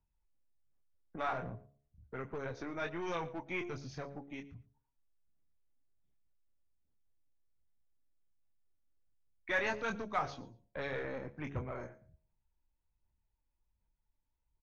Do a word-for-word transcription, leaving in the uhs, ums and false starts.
Claro, pero podría ser una ayuda un poquito, si sea un poquito. ¿Qué harías tú en tu caso? Eh, explícame, a ver.